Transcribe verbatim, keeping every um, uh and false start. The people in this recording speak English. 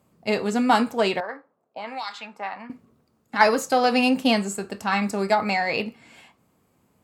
It was a month later in Washington. I was still living in Kansas at the time, so we got married.